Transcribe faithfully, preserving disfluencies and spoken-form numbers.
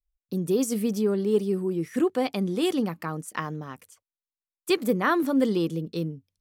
In deze video leer je hoe je groepen en leerlingaccounts aanmaakt. Typ de naam van de leerling in.